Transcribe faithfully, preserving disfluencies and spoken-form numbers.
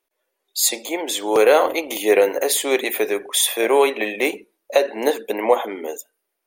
Seg yimezwura i yegren asurif deg usefru ilelli ad d-naf Ben Muḥemmed.